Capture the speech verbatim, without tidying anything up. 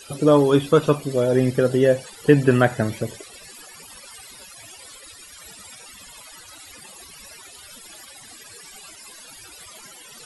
حتى لو شوية شط صغيرين كده هي تدي النكهة مش أكتر.